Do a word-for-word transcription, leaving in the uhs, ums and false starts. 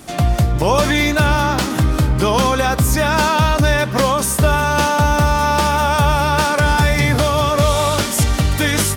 Бо війна, доля ця непроста.